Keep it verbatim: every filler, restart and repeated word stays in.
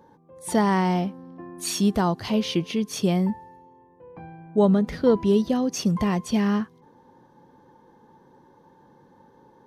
在祈祷开始之前，我们特别邀请大家